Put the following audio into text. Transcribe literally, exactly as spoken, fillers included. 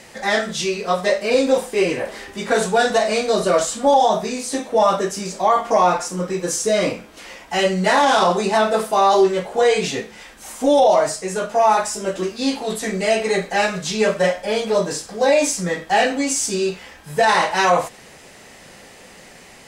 mg of the angle theta, because when the angles are small, these two quantities are approximately the same. And now we have the following equation. Force is approximately equal to negative mg of the angle displacement, and we see that our